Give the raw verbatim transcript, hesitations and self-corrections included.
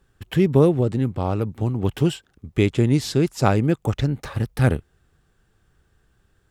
یُتھُے بہٕ وودنہِ بالہٕ بۄن ووتھُس بے چینی سۭتۍ ژایہِ مےٚ کۅٹھٮ۪ن تھرٕ تھرٕ۔